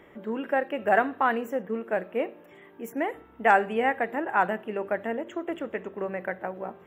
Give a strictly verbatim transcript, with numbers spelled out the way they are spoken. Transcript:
धुल करके, गर्म पानी से धुल करके इसमें डाल दिया है कटहल। आधा किलो कटहल है, छोटे छोटे टुकड़ों में कटा हुआ।